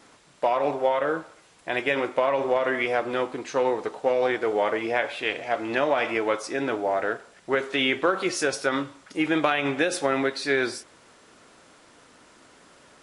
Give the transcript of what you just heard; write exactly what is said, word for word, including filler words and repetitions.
bottled water. And again, with bottled water, you have no control over the quality of the water. You actually have no idea what's in the water. With the Berkey system, even buying this one, which is